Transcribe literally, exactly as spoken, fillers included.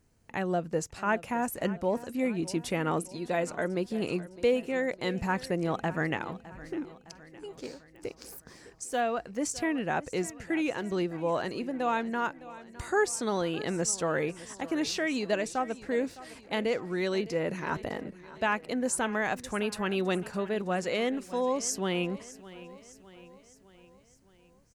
I love this podcast and both of your YouTube channels. You guys are making a bigger impact than you'll ever know. Thank you. Thanks. So this Tearing It Up is pretty unbelievable, and even though I'm not personally in the story, I can assure you that I saw the proof, and it really did happen. Back in the summer of twenty twenty, when COVID was in full swing,